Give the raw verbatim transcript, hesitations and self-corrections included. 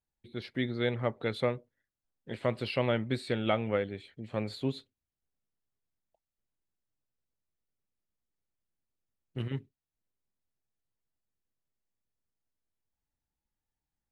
ich das Spiel gesehen habe gestern. Ich fand es schon ein bisschen langweilig. Wie fandest du's? Mhm.